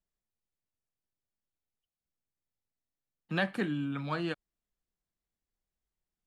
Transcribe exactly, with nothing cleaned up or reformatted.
هناك المية